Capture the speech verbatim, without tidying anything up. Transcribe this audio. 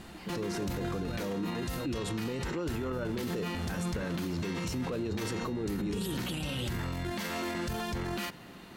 todo está interconectado. Los metros, yo realmente hasta mis veinticinco años no sé cómo he vivido.